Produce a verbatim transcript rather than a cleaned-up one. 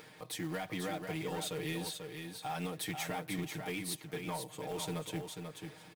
not too rappy rap, but he also is uh, not too trappy with the beats, but not also not too